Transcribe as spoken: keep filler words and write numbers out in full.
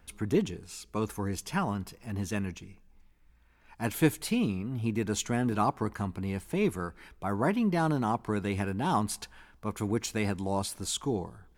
was prodigious, both for his talent and his energy. At fifteen, he did a stranded opera company a favor by writing down an opera they had announced, but for which they had lost the score.